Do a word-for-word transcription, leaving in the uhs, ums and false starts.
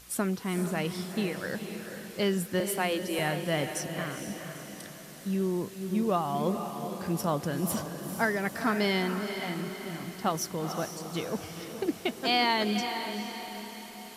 sometimes I hear is this idea that um, you you all consultants are going to come in and you know, tell schools what to do. And